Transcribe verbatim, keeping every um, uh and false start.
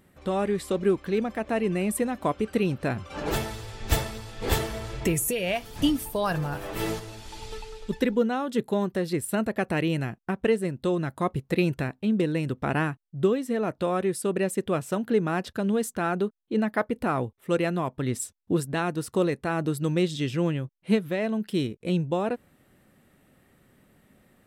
Tórios sobre o clima catarinense na COP trinta. T C E informa. O Tribunal de Contas de Santa Catarina apresentou na COP trinta, em Belém do Pará, dois relatórios sobre a situação climática no estado e na capital, Florianópolis. Os dados coletados no mês de junho revelam que, embora